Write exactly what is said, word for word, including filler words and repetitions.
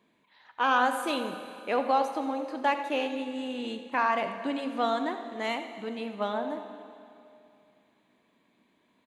Ah, sim. Eu gosto muito daquele cara do Nirvana, né? Do Nirvana.